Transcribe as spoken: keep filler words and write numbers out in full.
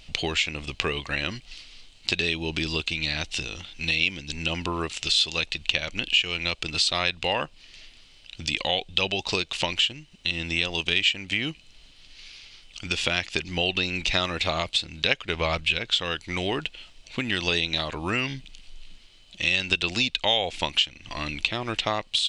portion of the program. Today we'll be looking at the name and the number of the selected cabinet showing up in the sidebar, the Alt double-click function in the elevation view, the fact that molding, countertops, and decorative objects are ignored when you're laying out a room, and the delete all function on countertops,